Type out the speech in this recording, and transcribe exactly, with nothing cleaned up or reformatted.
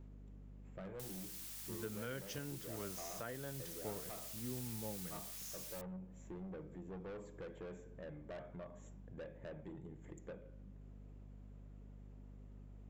Finally, the merchant was silent for a few moments. Upon seeing the visible scratches and bite marks that had been inflicted.